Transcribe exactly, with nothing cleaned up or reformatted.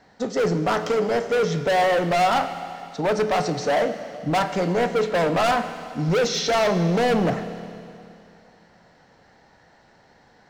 The pasuk says, Makeh nefesh behema. So what's the pasuk say? Makeh nefesh behema yeshalmena.